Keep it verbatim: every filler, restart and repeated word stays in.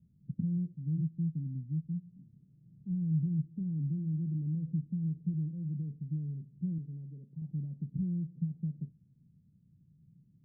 the poet, lyricist, and a musician. I am Brimstone, bringing rhythm and multi-sonic hidden overdoses near an explosion. I get it popping out the pills, catch up the